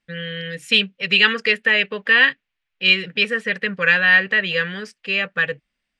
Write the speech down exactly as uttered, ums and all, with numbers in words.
Mm, sí, eh, digamos que esta época, eh, empieza a ser temporada alta, digamos que a par